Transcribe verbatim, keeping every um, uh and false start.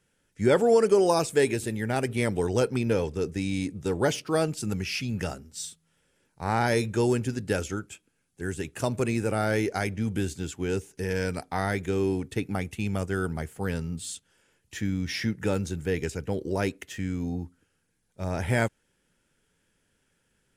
If you ever want to go to Las Vegas and you're not a gambler, let me know. The the the restaurants and the machine guns. I go into the desert. There's a company that I, I do business with, and I go take my team out there and my friends to shoot guns in Vegas. I don't like to uh, have